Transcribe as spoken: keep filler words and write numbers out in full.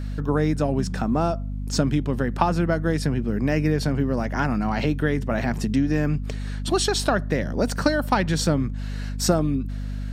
Grades always come up. Some people are very positive about grades. Some people are negative. Some people are like, I don't know, I hate grades, but I have to do them. So let's just start there. Let's clarify just some some